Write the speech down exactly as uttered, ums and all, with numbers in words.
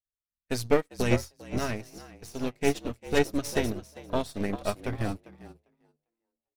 His birthplace, Nice, is the location of Place Massena, also named after him.